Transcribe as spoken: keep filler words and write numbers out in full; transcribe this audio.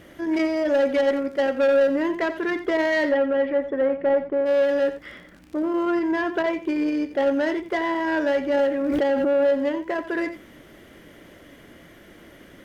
Mila gerūta baloninka prūtelė, mažas vaikatėlis. Ui, nabagyta martelė, gerūta baloninka prūtelė.